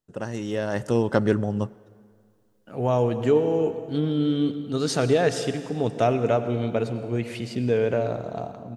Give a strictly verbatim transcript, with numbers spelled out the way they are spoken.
Detrás y ya esto cambió el mundo. Wow, yo mm, no te sabría decir como tal, ¿verdad? Porque me parece un poco difícil de ver a,